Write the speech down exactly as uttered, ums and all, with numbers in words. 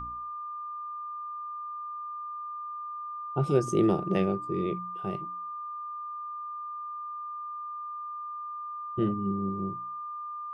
あ、そうです。今、大学、はい。うん。